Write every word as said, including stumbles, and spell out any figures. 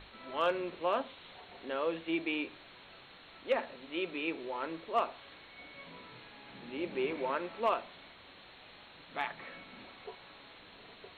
one plus? No, Z B... Yeah, Z B one plus. Z B one plus. Back.